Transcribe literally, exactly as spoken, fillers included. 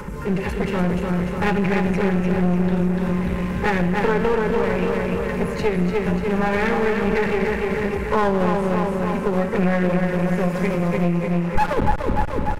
in desperate times. I haven't drank since, you know, um, but I know that way it's changed. No matter how early you get here, always people working early, so it's really, really, really